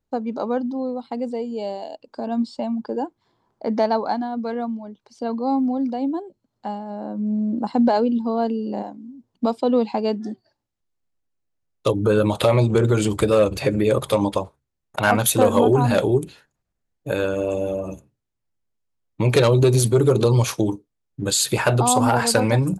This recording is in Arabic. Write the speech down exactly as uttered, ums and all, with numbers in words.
فبيبقى برضه حاجة زي كرم الشام وكده. ده لو انا برا مول، بس لو جوا مول دايما أم، بحب قوي اللي هو البافلو والحاجات دي. طب مطاعم البرجرز وكده بتحب ايه اكتر مطعم؟ انا عن نفسي لو اكتر هقول مطعم. هقول آه ممكن اقول داديز برجر، ده المشهور، بس في حد اه، ما بصراحة هو ده احسن برضه. منه.